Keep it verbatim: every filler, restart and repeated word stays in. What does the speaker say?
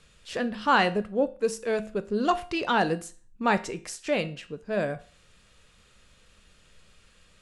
and high that walk this earth with lofty eyelids might exchange with her.